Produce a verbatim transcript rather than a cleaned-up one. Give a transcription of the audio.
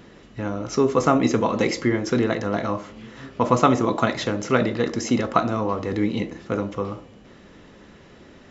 ya so for some it's about the experience so they like the light off but for some it's about connection so like they like to see their partner while they are doing it for example